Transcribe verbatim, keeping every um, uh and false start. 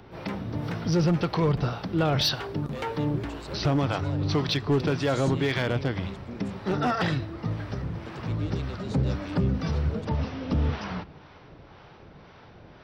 زه ځم ته کور ته لاړ شه. سمه ده، څوک چې کور ته ځي هغه به بې غیرته وي.